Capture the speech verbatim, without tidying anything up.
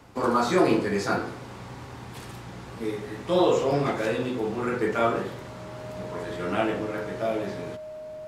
Formación interesante. Eh, todos son académicos muy respetables, profesionales muy respetables.